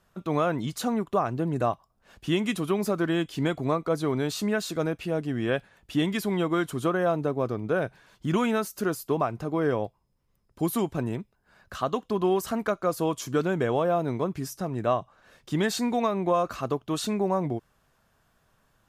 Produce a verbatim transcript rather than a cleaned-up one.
동안 이착륙도 안 됩니다. 비행기 조종사들이 김해 공항까지 오는 심야 시간을 피하기 위해 비행기 속력을 조절해야 한다고 하던데 이로 인한 스트레스도 많다고 해요. 보수 우파님, 가덕도도 산 깎아서 주변을 메워야 하는 건 비슷합니다. 김해 신공항과 가덕도 신공항 모